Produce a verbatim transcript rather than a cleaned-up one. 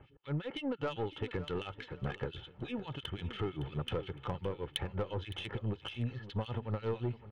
When making the double chicken deluxe at Macca's, we wanted to improve on the perfect combo of tender Aussie chicken with cheese, tomato and aioli.